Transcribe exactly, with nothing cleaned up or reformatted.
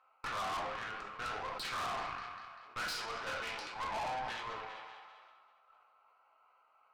trial. We're in the middle of a trial. Basically what that means is we're all dealing